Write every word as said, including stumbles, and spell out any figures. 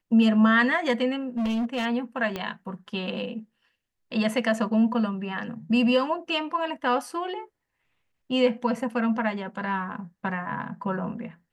Mi hermana ya tiene veinte años por allá, porque ella se casó con un colombiano. Vivió un tiempo en el estado Zulia y después se fueron para allá, para, para Colombia.